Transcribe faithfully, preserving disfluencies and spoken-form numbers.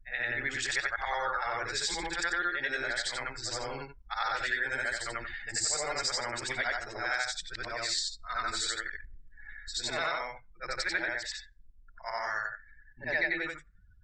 and we would just get power out of this home detector into the next home zone, out of here in the next home, and so on and so on until we got to the last device on the circuit. So now, let's connect our negative